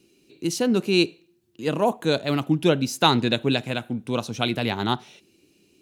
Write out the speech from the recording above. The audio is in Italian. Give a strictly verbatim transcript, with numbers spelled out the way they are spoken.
essendo che il rock è una cultura distante da quella che è la cultura sociale italiana,